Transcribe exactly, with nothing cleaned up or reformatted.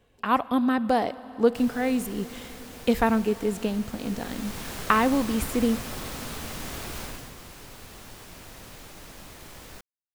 out on my butt looking crazy if I don't get this game plan done. I will be sitting